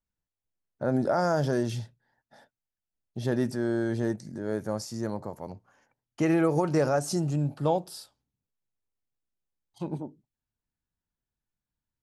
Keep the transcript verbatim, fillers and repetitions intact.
Ah, mais- ah, j'allais j'allais te... J'allais te... ouais, t'es en sixième encore, pardon. Quel est le rôle des racines d'une plante?